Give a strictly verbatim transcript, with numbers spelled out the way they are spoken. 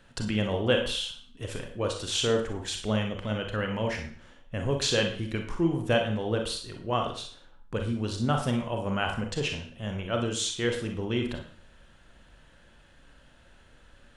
to be an ellipse if it was to serve to explain the planetary motion. And Hooke said he could prove that an ellipse it was, but he was nothing of a mathematician, and the others scarcely believed him.